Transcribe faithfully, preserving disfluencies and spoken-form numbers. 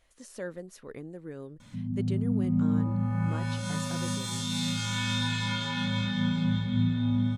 The servants were in the room. The dinner went on much as other dinners.